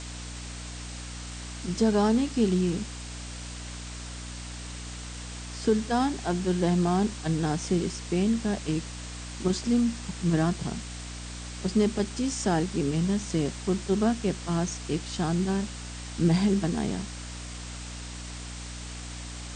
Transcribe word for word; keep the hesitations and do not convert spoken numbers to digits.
جگانے کے لیے سلطان عبد الرحمن الناصر اسپین کا ایک مسلم حکمراں تھا۔ اس نے پچیس سال کی محنت سے قرطبہ کے پاس ایک شاندار محل بنایا۔